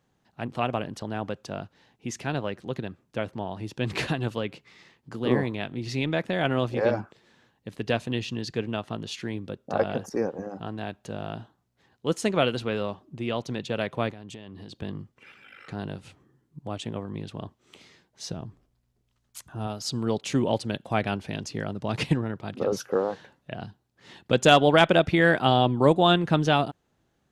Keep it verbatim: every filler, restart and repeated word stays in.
I hadn't thought about it until now, but uh, he's kind of like, look at him, Darth Maul. He's been kind of like glaring Ooh. at me. You see him back there? I don't know if you yeah. can, if the definition is good enough on the stream, but uh, I can see it, yeah. on that, uh, let's think about it this way, though. The ultimate Jedi, Qui-Gon Jinn, has been kind of watching over me as well. So uh, some real true ultimate Qui-Gon fans here on the Blockade Runner podcast. That's correct. Yeah. But uh, we'll wrap it up here. Um, Rogue One comes out